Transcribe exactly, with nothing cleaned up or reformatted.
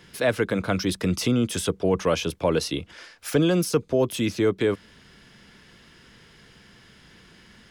African countries continue to support Russia's policy. Finland's support to Ethiopia